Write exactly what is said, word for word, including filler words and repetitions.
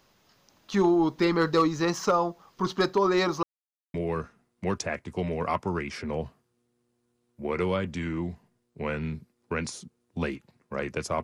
que o Temer deu isenção para os petroleiros. More, more tactical, more operational. What do I do when rent's late, right? That's op